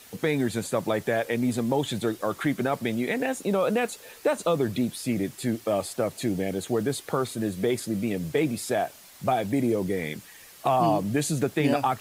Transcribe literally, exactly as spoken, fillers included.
fingers and stuff like that, and these emotions are, are creeping up in you, and that's you know and that's that's other deep-seated to uh, stuff too, man. It's where this person is basically being babysat by a video game. Um, mm. This is the thing yeah. that